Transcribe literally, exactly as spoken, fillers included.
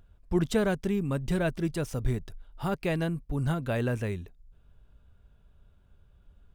पुढच्या रात्री मध्यरात्रीच्या सभेत हा कॅनन पुन्हा गायला जाईल.